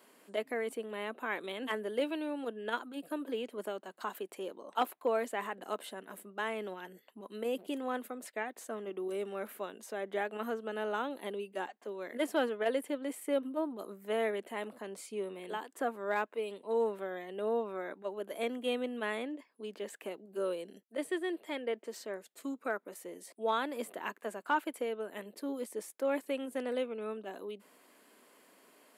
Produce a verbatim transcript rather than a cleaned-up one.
decorating my apartment, and the living room would not be complete without a coffee table. Of course, I had the option of buying one, but making one from scratch sounded way more fun, so I dragged my husband along and we got to work. This was relatively simple but very time consuming. Lots of wrapping over and over, but with the end game in mind, we just kept going. This is intended to serve two purposes. One is to act as a coffee table, and two is to store things in the living room that we